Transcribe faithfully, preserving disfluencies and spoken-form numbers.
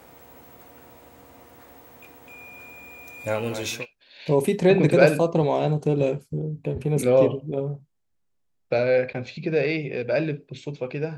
يعني منذ الشغل هو في ترند كنت كده في بقلب. فترة معينة طلع في... كان في ناس كتير اه، آه، فكان في كده ايه، بقلب بالصدفه كده